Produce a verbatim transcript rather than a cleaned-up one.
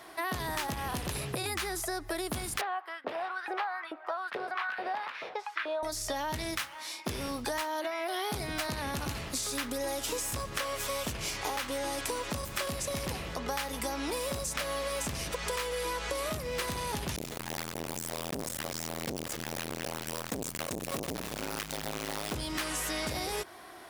It's just a pretty face talker, good with money, goes to the mother. You see what started, you got her right now. She'd be like, he's so perfect. I'd be like, oh, perfect. Nobody got me this nervous, but baby, I've been there. We miss it.